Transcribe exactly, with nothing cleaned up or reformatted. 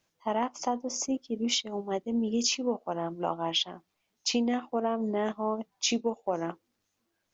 طرف صد و سی کیلوشه اومده میگه چی بخورم لاغر شم چی نخورم نه ها چی بخورم